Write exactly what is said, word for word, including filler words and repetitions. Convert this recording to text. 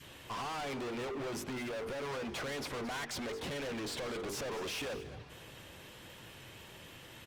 behind, and it was the uh, veteran transfer Max McKinnon who started to settle the ship.